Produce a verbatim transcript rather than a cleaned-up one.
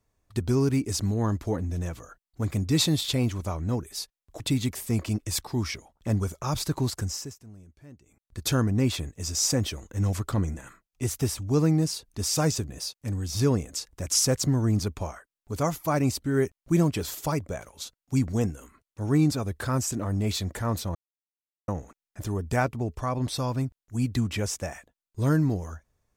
Stability is more important than ever. When conditions change without notice, strategic thinking is crucial. And with obstacles consistently impending, determination is essential in overcoming them. It's this willingness, decisiveness, and resilience that sets Marines apart. With our fighting spirit, we don't just fight battles, we win them. Marines are the constant our nation counts on. And through adaptable problem solving, we do just that. Learn more